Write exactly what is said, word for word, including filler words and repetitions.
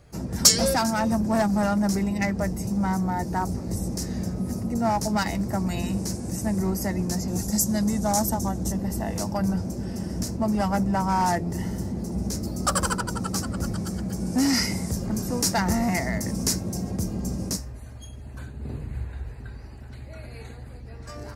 Isang alam ko lang walang nabiling iPad si mama. Tapos, ginawa kumain kami. Tapos nag-grocery na sila. Tapos nandito ako sa kotse kasi ayoko na maglakad-lakad. I'm so tired.